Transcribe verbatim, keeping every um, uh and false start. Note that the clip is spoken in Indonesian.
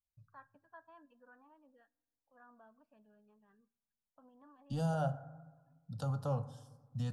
Stark itu katanya backgroundnya kan juga kurang bagus ya dulunya kan. Peminum nggak sih? Ya, betul-betul. Dia